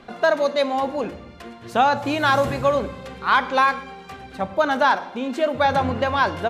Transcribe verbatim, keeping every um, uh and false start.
सत्तर पोते मोहफूल सह तीन आरोपीकडून आठ लाख छप्पन हजार तीनशे रुपयाचा मुद्देमाल